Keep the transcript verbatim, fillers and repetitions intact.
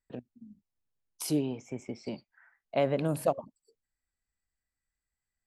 Sì, sì, sì, sì. È ve non so.